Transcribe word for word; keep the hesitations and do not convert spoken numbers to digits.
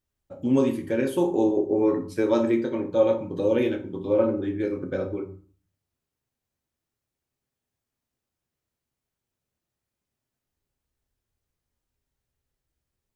tú modificar eso o, o se va directo conectado a la computadora y en la computadora le modifica la temperatura?